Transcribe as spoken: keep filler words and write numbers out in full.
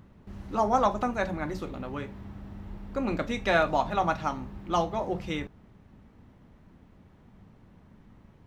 เราว่าเราก็ตั้งใจทำงานที่สุดแล้วนะเว้ยก็เหมือนกับที่แกบอกให้เรามาทำเราก็โอเค